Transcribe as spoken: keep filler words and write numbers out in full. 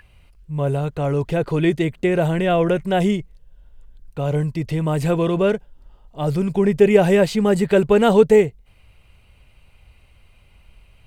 मला काळोख्या खोलीत एकटे राहणे आवडत नाही, कारण तिथे माझ्याबरोबर अजून कोणीतरी आहे अशी माझी कल्पना होते.